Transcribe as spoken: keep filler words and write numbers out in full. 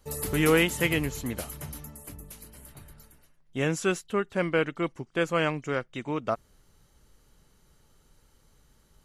브이오에이 세계뉴스입니다. 옌스 스톨텐베르그 북대서양조약기구 나